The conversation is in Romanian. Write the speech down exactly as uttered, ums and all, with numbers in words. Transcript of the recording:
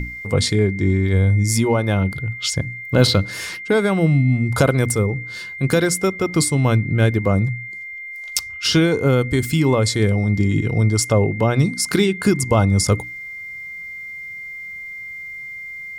Așa de ziua neagră, știi? Așa. Și eu aveam un carnețel în care stă toată suma mea de bani și pe fila aceea unde, unde stau banii scrie câți bani o să